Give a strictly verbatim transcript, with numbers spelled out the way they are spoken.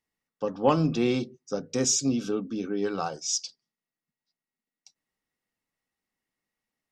but one day that destiny will be realized.